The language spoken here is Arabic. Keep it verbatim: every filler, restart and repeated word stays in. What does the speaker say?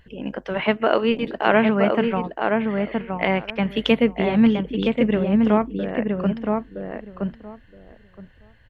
يعني كنت بحب قوي اقرا روايات الرعب. اقرا روايات الرعب آه كان في كاتب آه بيعمل كان في كاتب بيكتب روايات بيعمل رعب، بيكتب آه روايات كنت رعب آه كنت